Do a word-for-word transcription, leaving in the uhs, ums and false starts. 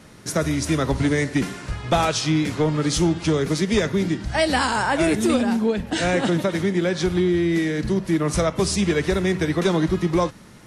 Stati di stima, complimenti, baci con risucchio e così via, quindi è là addirittura eh, lingue. Ecco, infatti, quindi leggerli tutti non sarà possibile. Chiaramente ricordiamo che tutti i blog